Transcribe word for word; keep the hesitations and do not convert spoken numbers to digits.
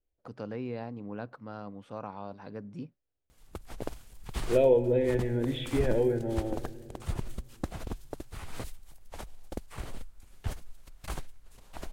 قتالية يعني ملاكمة مصارعة الحاجات دي؟ لا والله يعني ماليش فيها قوي انا.